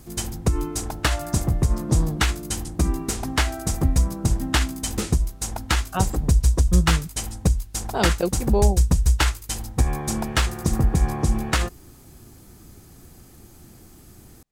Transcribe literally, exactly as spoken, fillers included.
Hum. Ah, sim. Uhum. Ah, então que bom.